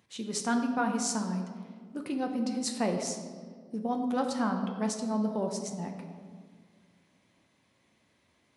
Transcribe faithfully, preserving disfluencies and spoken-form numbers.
She was standing by his side, looking up into his face, with one gloved hand resting on the horse's neck.